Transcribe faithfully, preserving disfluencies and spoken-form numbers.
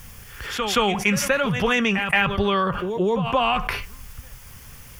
So, so instead of blaming Epler or Buck,